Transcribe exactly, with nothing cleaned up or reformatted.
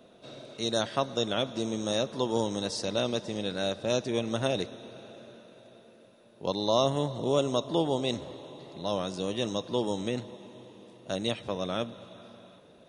إلى حظ العبد مما يطلبه من السلامة من الآفات والمهالك، والله هو المطلوب منه، الله عز وجل مطلوب منه أن يحفظ العبد